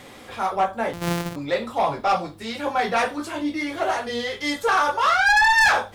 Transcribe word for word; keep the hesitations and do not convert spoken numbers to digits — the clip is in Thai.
พระวัดไหนมึงเล่นของหรือเปล่ามูจี้ทำไมได้ผู้ชายที่ดีขนาดนี้อิจฉามาก